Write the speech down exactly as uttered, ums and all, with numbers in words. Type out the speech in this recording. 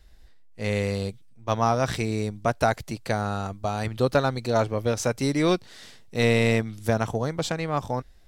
במערכים, בטקטיקה, בעמדות על המגרש, בוורסטיליות, ואנחנו רואים בשנים האחרונות